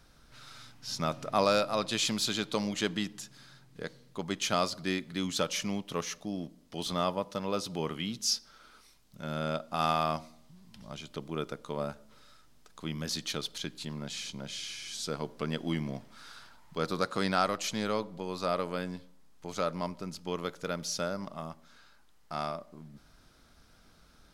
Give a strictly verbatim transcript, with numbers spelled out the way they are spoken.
snad. Ale, ale těším se, že to může být jakoby čas, kdy, kdy už začnu trošku poznávat tenhle sbor víc a, a že to bude takové, takový mezičas předtím, než, než se ho plně ujmu. Bude to takový náročný rok, bo zároveň pořád mám ten sbor, ve kterém jsem a, a